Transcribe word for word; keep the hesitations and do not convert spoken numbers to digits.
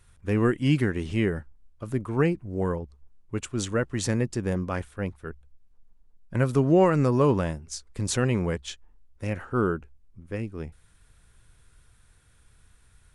They were eager to hear of the great world which was represented to them by Frankfurt, and of the war in the lowlands, concerning which they had heard vaguely.